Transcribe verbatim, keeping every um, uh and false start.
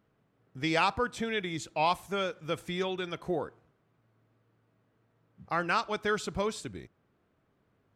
the opportunities off the, the field and the court are not what they're supposed to be.